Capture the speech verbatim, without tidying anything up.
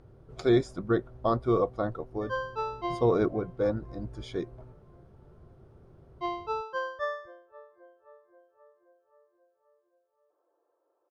Place the brick onto a plank of wood so it would bend into shape.